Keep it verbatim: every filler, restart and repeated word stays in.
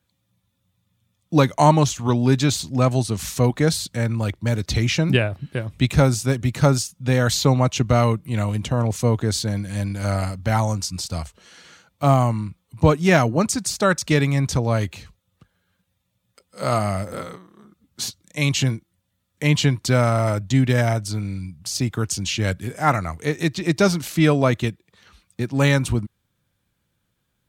like almost religious levels of focus and like meditation. Yeah. Yeah. Because they, because they are so much about, you know, internal focus and, and, uh, balance and stuff. Um, but yeah, once it starts getting into like, uh, ancient, ancient, uh, doodads and secrets and shit, it, I don't know. It, it, it doesn't feel like it, it lands with